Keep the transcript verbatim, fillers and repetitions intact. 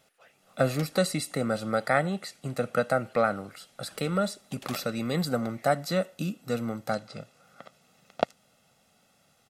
Ajusta sistemes mecànics interpretant plànols, esquemes i procediments de muntatge i desmuntatge.